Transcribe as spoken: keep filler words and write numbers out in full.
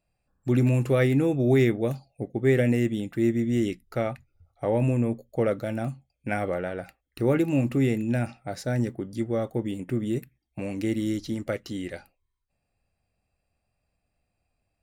Buli muntu alina obuweebwa okubeera n'ebintu ebibye yekka awamu n'okukolagana n'abalala. Tewali muntu yenna asaanye kuggyibwako bintu bye mu ngeri y'ekimpatiira.